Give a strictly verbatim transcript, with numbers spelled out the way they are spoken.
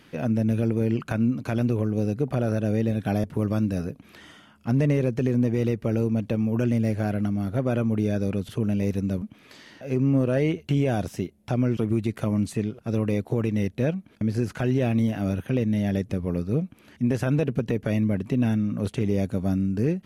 அந்த நிகழ்வுகள் கண் கலந்து கொள்வதற்கு பல தடவையில் எனக்கு அழைப்புகள் வந்தது. அந்த நேரத்தில் இருந்த வேலைப்பளு மற்றும் உடல்நிலை காரணமாக வர முடியாத ஒரு சூழ்நிலை இருந்தோம். இம்முறை டிஆர்சி தமிழ் ரெஃப்யூஜி கவுன்சில் அதனுடைய கோஆர்டினேட்டர் மிஸ்ஸஸ் கல்யாணி அவர்கள் என்னை அழைத்த பொழுது இந்த சந்தர்ப்பத்தை பயன்படுத்தி நான் ஆஸ்திரேலியாவுக்கு வந்து